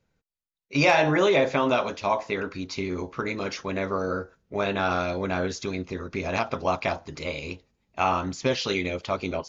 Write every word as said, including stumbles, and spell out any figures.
Yeah, and really I found that with talk therapy too. Pretty much whenever when uh when I was doing therapy, I'd have to block out the day. Um, especially, you know, if talking about